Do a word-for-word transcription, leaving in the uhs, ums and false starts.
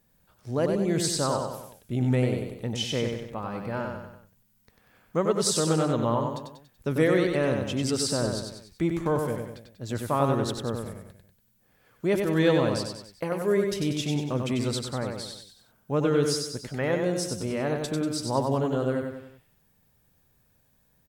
letting yourself be made and shaped by God. Remember the Sermon on the Mount? The very end, Jesus says, be perfect as your Father is perfect. We have to realize every teaching of Jesus Christ, whether it's the commandments, the Beatitudes, love one another,